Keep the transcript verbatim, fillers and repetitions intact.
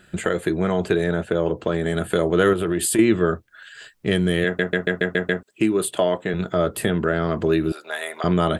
Trophy, went on to the N F L to play in the N F L. Well, there was a receiver in there. He was talking, uh, Tim Brown, I believe is his name. I'm not a